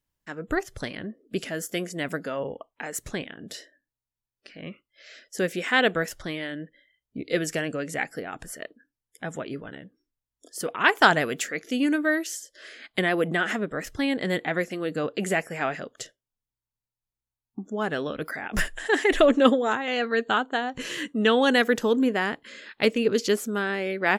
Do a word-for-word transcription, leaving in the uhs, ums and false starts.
have a birth plan because things never go as planned. Okay. So if you had a birth plan, it was going to go exactly opposite of what you wanted. So I thought I would trick the universe and I would not have a birth plan and then everything would go exactly how I hoped. What a load of crap. I don't know why I ever thought that. No one ever told me that. I think it was just my